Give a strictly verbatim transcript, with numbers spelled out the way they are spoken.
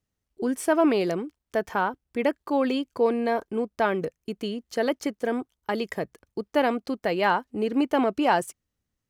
उल्सवमेळम् तथा पिडक्कोळ्ळि कोन्न नूत्ताण्ड् इति चलच्चित्रम् अलिखत्, उत्तरं तु तया निर्मितमपि आसीत्।